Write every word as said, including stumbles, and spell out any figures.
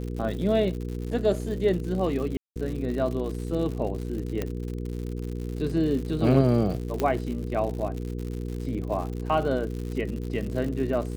啊、呃，因为这个事件之后有衍生一个叫做 S R P O 事件，就是就是我们的外星交换计划，它的简简称就叫 S